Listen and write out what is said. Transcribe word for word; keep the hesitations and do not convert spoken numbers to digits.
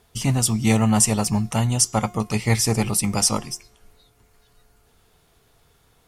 Los indígenas huyeron hacia las montañas para protegerse de los invasores.